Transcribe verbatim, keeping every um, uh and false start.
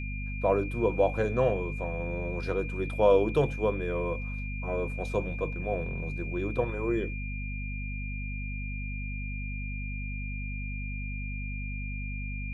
par le tout. Bon après non, enfin, on gérait tous les trois autant, tu vois? Mais, heu, heu, François, mon pape et moi, on on se débrouillait autant, mais oui.